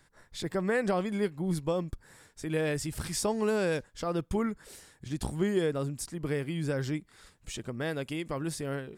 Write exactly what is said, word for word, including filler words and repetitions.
J'étais comme, man, j'ai envie de lire Goosebumps. C'est le, ces frissons, là, Chair de poule. Je l'ai trouvé euh, dans une petite librairie usagée. Puis j'étais comme, man, ok. Puis en plus, c'est un,